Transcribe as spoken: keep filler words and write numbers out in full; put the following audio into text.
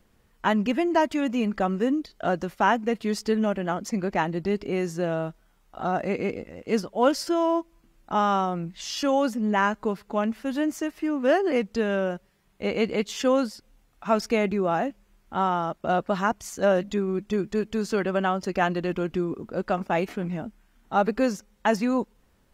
And given that you're the incumbent, uh, the fact that you're still not announcing a candidate is uh, uh, is also um, shows lack of confidence, if you will. It uh, it, it shows how scared you are, uh, uh, perhaps, uh, to, to to to sort of announce a candidate or to uh, come fight from here, uh, because as you